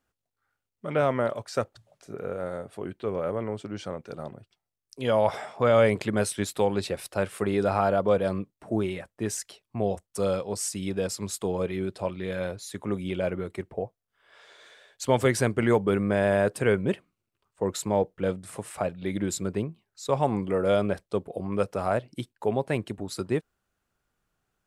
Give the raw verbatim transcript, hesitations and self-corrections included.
Men det her med aksept eh, for utøver er vel noe som du kjenner til, Henrik? Ja, og jeg har egentlig mest lyst til å holde kjeft her, fordi det her er bare en poetisk måte å si det som står i utallige psykologilærebøker på. Så man for eksempel jobber med traumer, folk som har opplevd forferdelig grusomme ting, så handler det nettopp om dette her, ikke om å tenke positivt.